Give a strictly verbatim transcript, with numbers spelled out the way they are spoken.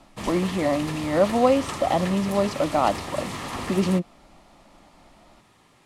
Were you hearing your voice, the enemy's voice, or God's voice? Because you